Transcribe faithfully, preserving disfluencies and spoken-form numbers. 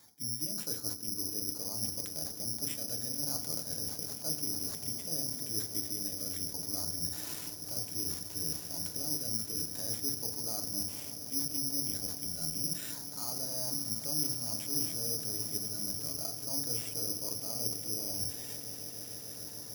Większość hostingów dedykowanych podcastom posiada generator R S S. Taki jest Spreakerem, który jest w tej chwili najbardziej popularny. Taki jest SoundCloudem, który też jest popularny, i innymi hostingami, ale to nie znaczy, że to jest jedyna metoda. Są też portale, które